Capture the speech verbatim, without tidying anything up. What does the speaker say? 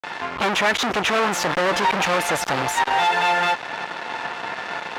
In traction control and stability control systems.